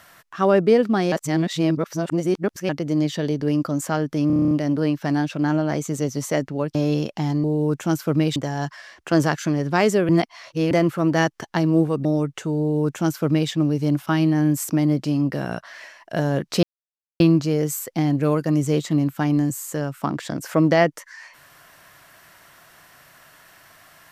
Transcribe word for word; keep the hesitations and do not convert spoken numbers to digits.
how I built my professional group. Started initially doing consulting, then doing financial analysis, as you said, work and transformation, the transaction advisor. And then from that, I move more to transformation within finance, managing uh, uh, changes and reorganization in finance uh, functions. From that,